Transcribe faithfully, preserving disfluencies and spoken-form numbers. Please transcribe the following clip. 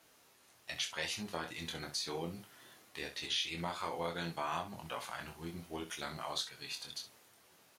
Entsprechend war die Intonation der Teschemacher-Orgeln warm und auf einen ruhigen Wohlklang ausgerichtet.